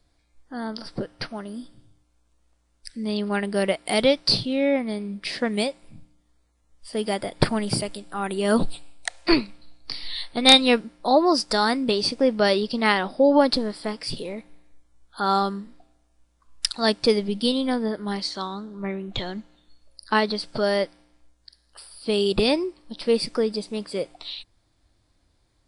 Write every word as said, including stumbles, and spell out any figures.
Uh, let's put twenty. And then you want to go to edit here and then trim it. So you got that twenty second audio. And then you're almost done basically, but you can add a whole bunch of effects here. Um, like to the beginning of the, my song, my ringtone, I just put fade in, which basically just makes it